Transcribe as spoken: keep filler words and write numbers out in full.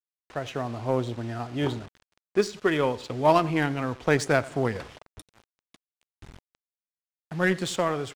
pressure on the hoses when you're not using them. This is pretty old, so while I'm here, I'm going to replace that for you. I'm ready to solder this